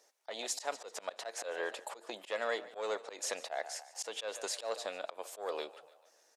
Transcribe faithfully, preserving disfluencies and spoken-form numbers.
I use templates in my text editor to quickly generate boilerplate syntax, such as the skeleton of a for loop.